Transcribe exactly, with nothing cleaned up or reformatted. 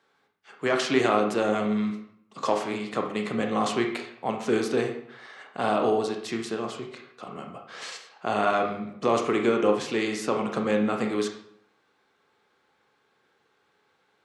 We actually had um, a coffee company come in last week on Thursday, uh, or was it Tuesday last week? Can't remember. Um, but that was pretty good. Obviously, someone to come in. I think it was